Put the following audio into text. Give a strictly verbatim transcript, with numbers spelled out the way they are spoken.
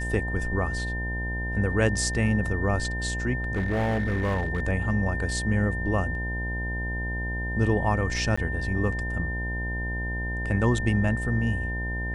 thick with rust, and the red stain of the rust streaked the wall below where they hung like a smear of blood. Little Otto shuddered as he looked at them. Can those be meant for me?